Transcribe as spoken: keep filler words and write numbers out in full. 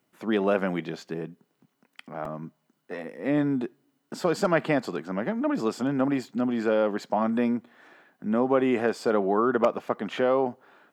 three eleven we just did. Um, and so I semi-canceled it because I'm like, nobody's listening. Nobody's nobody's uh, responding. Nobody has said a word about the fucking show.